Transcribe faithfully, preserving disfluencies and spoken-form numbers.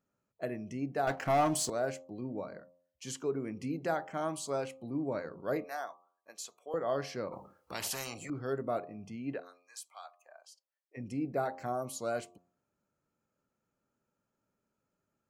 at Indeed.com slash Blue Wire. Just go to Indeed.com slash Blue Wire right now and support our show by saying you heard about Indeed on this podcast. Indeed.com slash Blue Wire.